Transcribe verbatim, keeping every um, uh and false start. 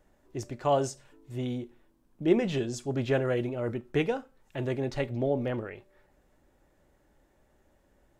is because the images we'll be generating are a bit bigger and they're going to take more memory.